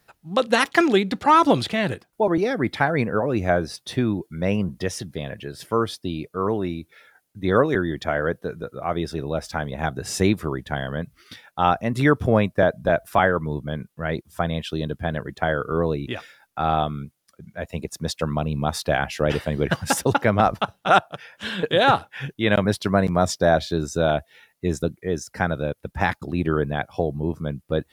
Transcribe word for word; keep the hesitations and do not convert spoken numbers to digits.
But that can lead to problems, can't it? Well, yeah, retiring early has two main disadvantages. First, the early, the earlier you retire it, the, the, obviously the less time you have to save for retirement. Uh, and to your point, that that FIRE movement, right? Financially independent, retire early. Yeah. Um, I think it's Mister Money Mustache, right? If anybody wants to look him up. Yeah. You know, Mister Money Mustache is uh, is the is kind of the, the pack leader in that whole movement. But